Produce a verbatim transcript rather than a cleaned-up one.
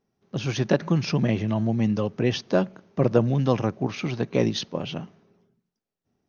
La societat consumeix en el moment del préstec per damunt dels recursos de què disposa.